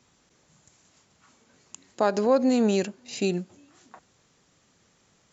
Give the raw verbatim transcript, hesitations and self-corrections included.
подводный мир фильм